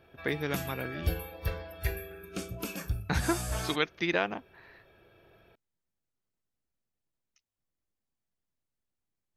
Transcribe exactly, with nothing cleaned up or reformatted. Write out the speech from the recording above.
El país de las maravillas. Super tirana.